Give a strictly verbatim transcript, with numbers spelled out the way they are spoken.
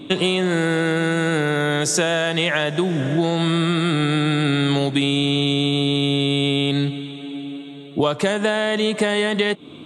الإنسان عدو مبين وكذلك يجتمع